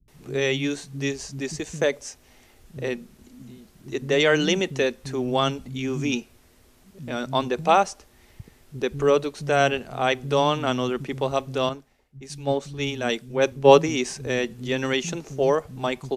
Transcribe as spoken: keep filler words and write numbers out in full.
uh, use these these effects, uh, they are limited to one U V. Uh, on the past, the products that I've done and other people have done is mostly like wet body, is uh, generation four Michael